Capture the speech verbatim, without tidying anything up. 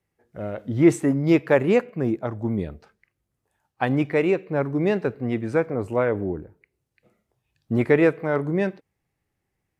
если некорректный аргумент, а некорректный аргумент – это не обязательно злая воля. Некорректный аргумент